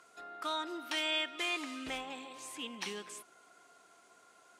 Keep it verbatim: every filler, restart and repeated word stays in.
Con về bên mẹ xin được